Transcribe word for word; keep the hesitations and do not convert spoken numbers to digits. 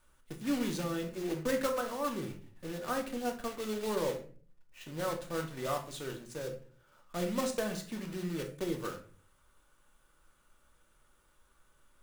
If you resign, it will break up my army, and then I cannot conquer the world." She now turned to the officers and said, "I must ask you to do me a favor."